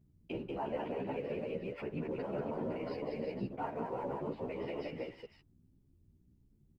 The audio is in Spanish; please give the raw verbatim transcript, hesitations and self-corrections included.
El padre fue diputado al Congreso y párroco dos veces.